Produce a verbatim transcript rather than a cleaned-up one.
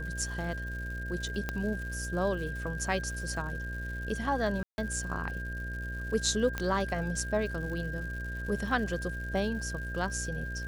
its head, which it moved slowly from side to side. It had an immense eye, which looked like a hemispherical window, with hundreds of panes of glass in it.